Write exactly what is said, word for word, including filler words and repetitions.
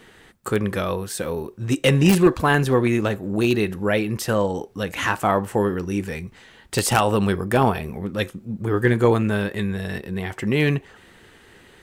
couldn't go. So the and these were plans where we like waited right until like half hour before we were leaving to tell them we were going. Like we were going to go in the in the in the afternoon.